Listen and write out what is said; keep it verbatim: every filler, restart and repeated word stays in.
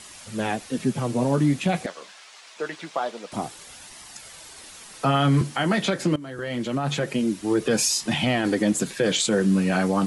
Matt, if your Tom's on, or do you check ever? thirty-two point five in the pot. Um, I might check some of my range. I'm not checking with this hand against a fish, certainly. I want